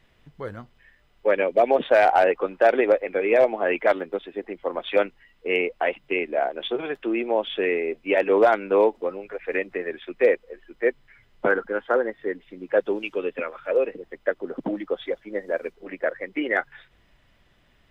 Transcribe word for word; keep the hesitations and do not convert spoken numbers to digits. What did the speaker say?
Bueno. Bueno, vamos a, a contarle, en realidad vamos a dedicarle entonces esta información eh, a Estela. Nosotros estuvimos eh, dialogando con un referente del SUTEP. El SUTEP, para los que no saben, es el Sindicato Único de Trabajadores de Espectáculos Públicos y Afines de la República Argentina.